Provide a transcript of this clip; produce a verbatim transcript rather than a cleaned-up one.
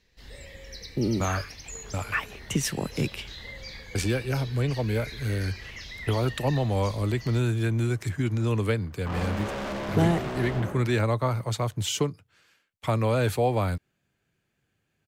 Nej, nej. Nej, det tror jeg ikke. Altså, jeg, jeg må indrømme, jeg, øh, jeg var aldrig drømme om at, at lægge mig ned i den nede, kan hyre nede under vandet der med. Jeg, jeg, Nej. Jeg, jeg ved ikke, om det kun er det. Jeg har nok også haft en sund paranoia i forvejen.